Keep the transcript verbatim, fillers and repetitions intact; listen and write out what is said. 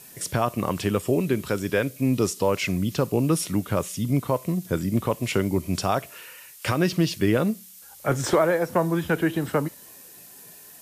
Experten am Telefon, den Präsidenten des Deutschen Mieterbundes, Lukas Siebenkotten. Herr Siebenkotten, schönen guten Tag. Kann ich mich wehren? Also zuallererst mal muss ich natürlich dem Vermieter